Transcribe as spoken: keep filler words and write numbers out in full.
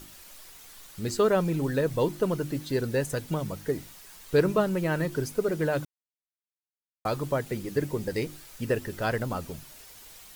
மிசோராமில் உள்ள பௌத்த மதத்தைச் சேர்ந்த சக்மா மக்கள் பெரும்பான்மையான கிறிஸ்தவர்களாக பாகுபாட்டை எதிர்கொண்டதே இதற்கு காரணமாகும்.